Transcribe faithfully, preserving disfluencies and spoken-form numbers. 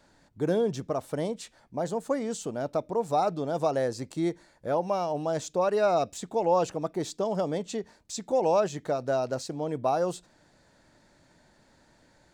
grande para frente, mas não foi isso, né? Está provado, né, Valese, que é uma, uma história psicológica, uma questão realmente psicológica da, da Simone Biles.